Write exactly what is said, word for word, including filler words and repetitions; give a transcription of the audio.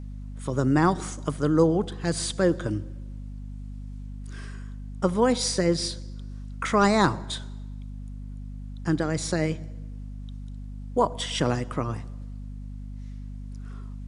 for the mouth of the Lord has spoken. A voice says, "Cry out." And I say, "What shall I cry?"